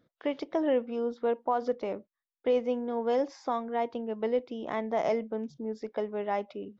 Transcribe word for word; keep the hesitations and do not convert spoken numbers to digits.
Critical reviews were positive, praising Novel's songwriting ability and the album's musical variety.